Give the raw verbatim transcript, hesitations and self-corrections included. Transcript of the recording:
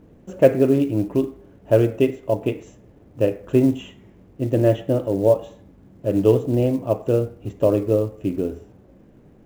This category include heritage orchids that clinch international awards and those named after historical figures.